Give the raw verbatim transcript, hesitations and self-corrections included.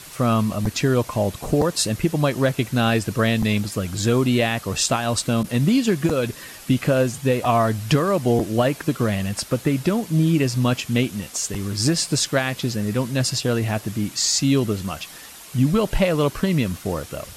from a material called quartz, and people might recognize the brand names like Zodiac or Stylestone, and these are good because they are durable like the granites, but they don't need as much maintenance. They resist the scratches, and they don't necessarily have to be sealed as much. You will pay a little premium for it, though.